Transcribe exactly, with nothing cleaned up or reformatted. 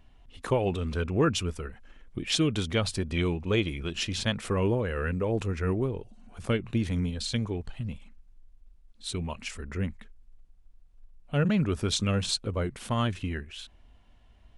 He called and had words with her, which so disgusted the old lady that she sent for a lawyer and altered her will, without leaving me a single penny. So much for drink. I remained with this nurse about five years.